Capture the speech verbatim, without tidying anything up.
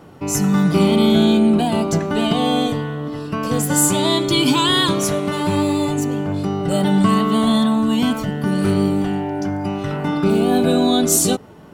So I'm getting back to bed, 'cause this empty house reminds me that I'm living with regret. And everyone's so